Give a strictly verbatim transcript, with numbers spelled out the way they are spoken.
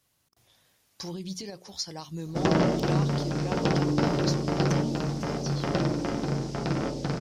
Pour éviter la course à l'armement, l'arc et l'arme à barbare sont intégrés dans le bâti.